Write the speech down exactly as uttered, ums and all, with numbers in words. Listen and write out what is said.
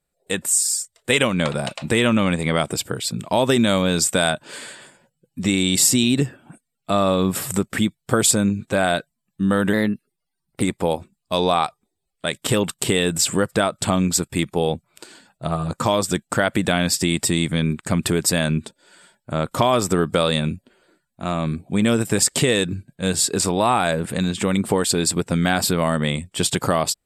it's they don't know that. They don't know anything about this person. All they know is that the seed of the pe- person that murdered people a lot, like killed kids, ripped out tongues of people, uh, caused the crappy dynasty to even come to its end, uh, caused the rebellion. Um, we know that this kid is, is alive and is joining forces with a massive army just across